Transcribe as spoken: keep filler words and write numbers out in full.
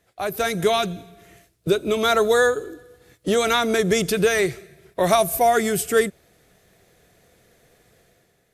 I thank God that no matter where you and I may be today or how far you strayed,